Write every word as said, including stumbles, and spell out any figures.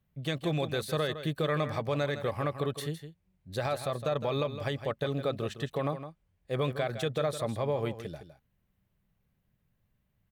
ଆଜ୍ଞାକୁ ମୋ ଦେଶର ଏକୀକରଣ ଭାବନାରେ ଗ୍ରହଣ କରୁଛି, ଯାହା ସର୍ଦ୍ଦାର ବଲ୍ଲଭ ଭାଇ ପଟେଲଙ୍କ ଦୃଷ୍ଟିକୋଣ ଏବଂ କାର୍ଯ୍ୟ ଦ୍ୱାରା ସମ୍ଭବ ହୋଇଥିଲା।